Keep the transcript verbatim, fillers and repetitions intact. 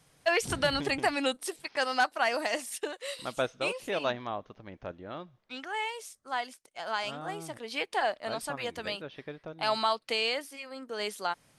Eu estudando trinta minutos e ficando na praia o resto. Mas parece dar o que lá em Enfim, Malta também? Italiano? inglês. Lá, eles, lá é inglês, você Ah, acredita? Eu lá não eles falam sabia inglês? também. Eu achei que era É o italiano. maltese e o inglês lá.